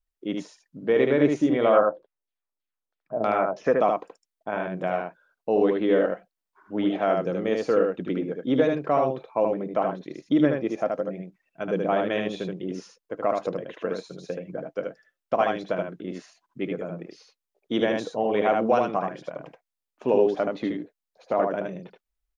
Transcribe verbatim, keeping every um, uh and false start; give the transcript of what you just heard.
it's very, very similar uh, setup. And uh, over here, we have the measure to be the event count, how many times this event is happening, and the dimension is the custom expression saying that the timestamp is bigger than this. Events only have one timestamp. Flows have two, start and end.